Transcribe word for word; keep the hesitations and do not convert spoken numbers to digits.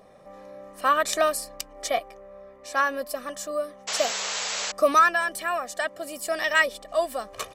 Fahrradschloss, check. Stahlmütze, Handschuhe, check. Commander an Tower, Startposition erreicht, over.